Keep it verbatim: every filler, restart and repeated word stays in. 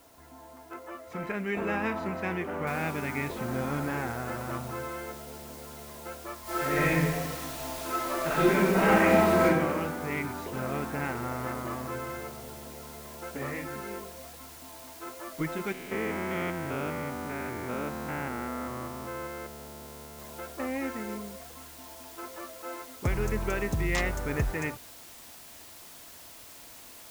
Sometimes we laugh, sometimes we cry, but I guess you know now. Hey, I feel nice when all things slow down. Baby, we took a trip now. Baby, where do these bodies be at when they send it?